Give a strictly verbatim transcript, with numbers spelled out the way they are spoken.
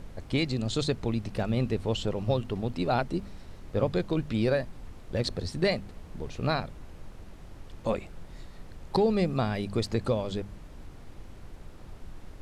Saccheggi, non so se politicamente fossero molto motivati, però per colpire l'ex presidente Bolsonaro. Poi, come mai queste cose?